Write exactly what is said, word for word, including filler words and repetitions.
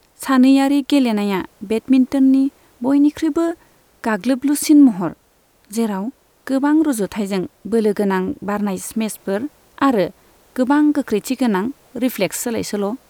सानैयारि गेलेनाया बेडमिन्टननि बयनिख्रुइबो गाग्लोबलुसिन महर, जेराव गोबां रुजुथायजों बोलोगोनां बारनाय स्मेशफोर आरो गोबां गोख्रैथिगोनां रिफ्लेक्स सोलायसोल'।